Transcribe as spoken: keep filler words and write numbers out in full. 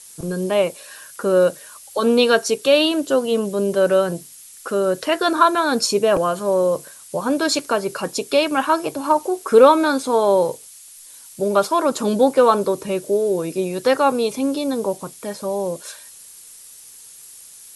었는데 그 언니같이 게임 쪽인 분들은 그 퇴근하면은 집에 와서 뭐 한두 시까지 같이 게임을 하기도 하고 그러면서 뭔가 서로 정보 교환도 되고 이게 유대감이 생기는 것 같아서